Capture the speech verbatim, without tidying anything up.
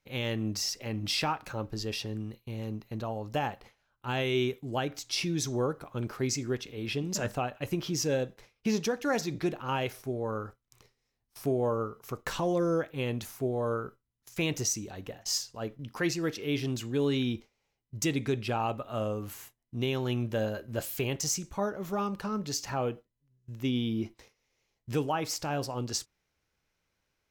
and and shot composition and and all of that. I liked Chu's work on Crazy Rich Asians. Yeah. I thought I think he's a he's a director who has a good eye for for for color and for fantasy, I guess. Like Crazy Rich Asians really did a good job of nailing the the fantasy part of rom-com, just how the the lifestyles on display.